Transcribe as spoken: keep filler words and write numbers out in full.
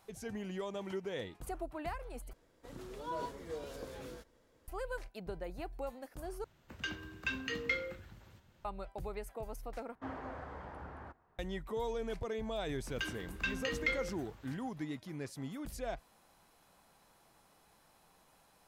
мільйонам людей. Ця популярність сливив і додає певних низу. А ми обов'язково сфотографуємо. Я ніколи не переймаюся цим. І завжди кажу, люди, які не сміються,